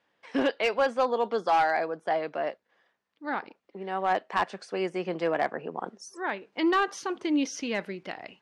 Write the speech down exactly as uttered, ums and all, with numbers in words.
It was a little bizarre, I would say, but... Right. You know what? Patrick Swayze can do whatever he wants. Right. And not something you see every day.